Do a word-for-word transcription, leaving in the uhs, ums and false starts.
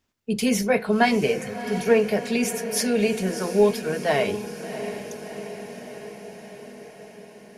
It is recommended to drink at least two liters of water a day.